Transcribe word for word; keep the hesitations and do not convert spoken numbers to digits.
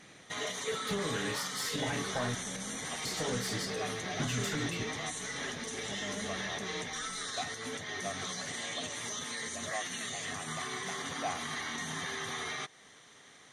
Pluralists like white historicism and utopian.